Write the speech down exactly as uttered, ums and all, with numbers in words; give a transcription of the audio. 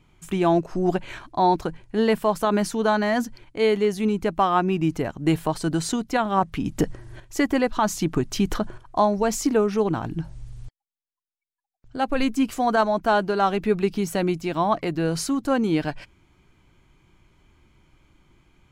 conflit en cours entre les forces armées soudanaises et les unités paramilitaires des forces de soutien rapide. C'étaient les principaux titres. En voici le journal. La politique fondamentale de la République islamique d'Iran est de soutenir